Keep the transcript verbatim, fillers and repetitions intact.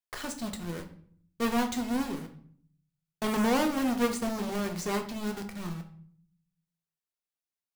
accustomed to rule. They want to rule. And the more one gives them, the more exacting they become.